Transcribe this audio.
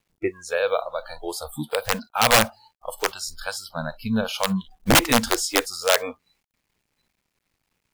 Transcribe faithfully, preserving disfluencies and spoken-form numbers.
bin selber aber kein großer Fußballfan, aber aufgrund des Interesses meiner Kinder schon mit interessiert, sozusagen,